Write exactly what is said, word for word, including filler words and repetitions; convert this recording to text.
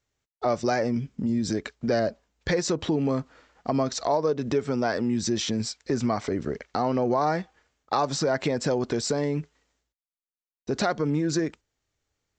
of Latin music that Peso Pluma, amongst all of the different Latin musicians, is my favorite. I don't know why. Obviously, I can't tell what they're saying. The type of music